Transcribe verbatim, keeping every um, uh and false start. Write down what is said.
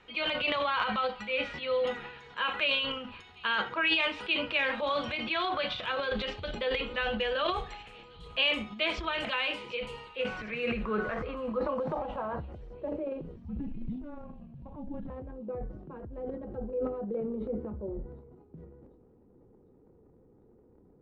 video na ginawa about this, yung aking uh, Korean skincare haul video, which I will just put the link down below. And this one, guys, it is really good. As in, gustong-gusto ko siya. Kasi, siya makapula ng dark spot, lalo na pag may mga blemishes ako.